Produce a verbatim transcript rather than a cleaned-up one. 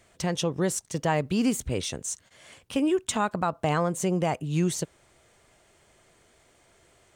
potential risk to diabetes patients. Can you talk about balancing that use of